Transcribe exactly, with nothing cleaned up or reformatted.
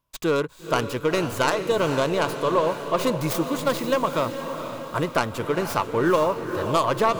तर तांचेकडेन जायत्या रंगांनी आसतलो अशें दिसूंकच नाशिल्लें म्हाका. आनी तांचेकडेन सांपडलो तेन्ना अजाप